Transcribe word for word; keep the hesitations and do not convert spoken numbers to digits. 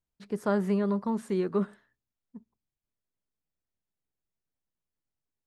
Acho que sozinho eu não consigo.